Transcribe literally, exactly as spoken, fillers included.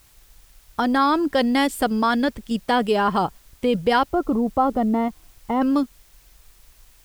अनाम कन्नै सम्मानत कीता गेआ हा ते ब्यापक रूपा कन्नै ऐम्म.